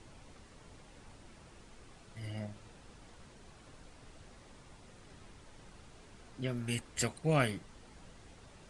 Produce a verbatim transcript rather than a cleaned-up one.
ねいや、めっちゃ怖い。